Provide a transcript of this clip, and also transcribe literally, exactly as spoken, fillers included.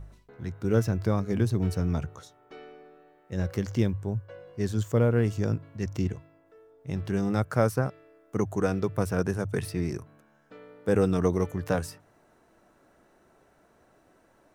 Lectura del Santo Evangelio según San Marcos. En aquel tiempo, Jesús fue a la región de Tiro. Entró en una casa procurando pasar desapercibido, pero no logró ocultarse.